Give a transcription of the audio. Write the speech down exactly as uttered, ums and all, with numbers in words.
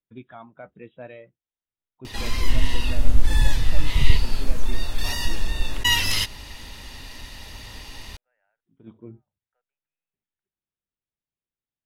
कभी काम का प्रेशर है, कुछ पैसे का प्रेशर है, तो बहुत सारी चीजें चलती रहती है। बिल्कुल